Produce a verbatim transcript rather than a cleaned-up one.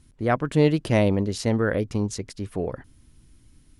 The opportunity came in December eighteen sixty-four.